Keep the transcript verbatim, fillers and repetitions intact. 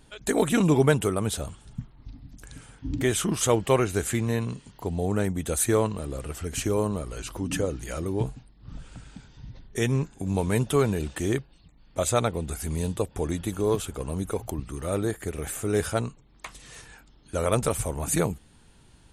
Tengo aquí un documento en la mesa que sus autores definen como una invitación a la reflexión, a la escucha, al diálogo, en un momento en el que pasan acontecimientos políticos, económicos, culturales que reflejan la gran transformación